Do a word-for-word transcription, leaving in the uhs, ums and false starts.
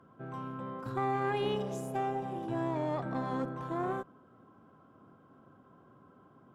恋せよと